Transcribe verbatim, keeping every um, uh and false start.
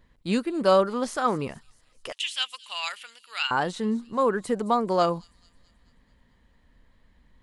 You can go to Lasonia. Get yourself a car from the garage and motor to the bungalow.